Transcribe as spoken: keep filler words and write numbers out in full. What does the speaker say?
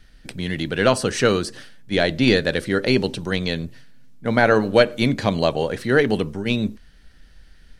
community. But it also shows the idea that if you're able to bring in, no matter what income level, if you're able to bring